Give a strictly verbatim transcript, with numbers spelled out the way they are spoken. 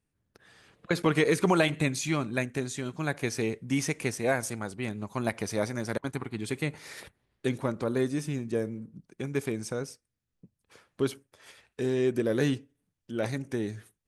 Pues porque es como la intención, la intención con la que se dice que se hace más bien, no con la que se hace necesariamente, porque yo sé que en cuanto a leyes y ya en, en defensas, pues eh, de la ley, la gente.